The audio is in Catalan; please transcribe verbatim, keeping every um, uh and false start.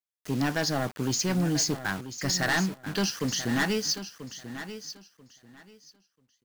destinades a la policia municipal, que seran dos funcionaris